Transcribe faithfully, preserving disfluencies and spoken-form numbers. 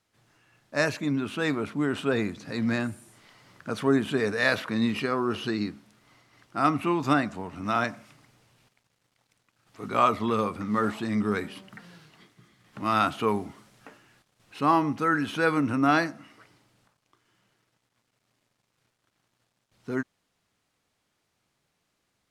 Ask him to save us. We're saved. Amen. That's what he said. Ask and you shall receive. I'm so thankful tonight for God's love and mercy and grace. My soul. Psalm thirty-seven tonight.